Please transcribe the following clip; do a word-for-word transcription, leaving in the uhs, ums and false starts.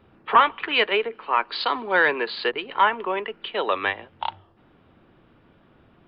Promptly at eight o'clock, somewhere in this city, I'm going to kill a man.